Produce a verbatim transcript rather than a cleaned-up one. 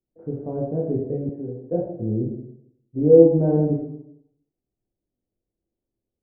sacrifice everything to his destiny, the old man